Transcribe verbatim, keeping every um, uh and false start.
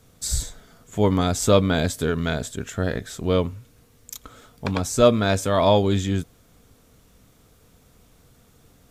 for my Submaster and master tracks. Well, on my Submaster, I always use